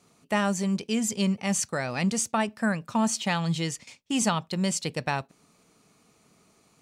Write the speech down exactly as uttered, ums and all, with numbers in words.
thousand dollars is in escrow, and despite current cost challenges, he's optimistic about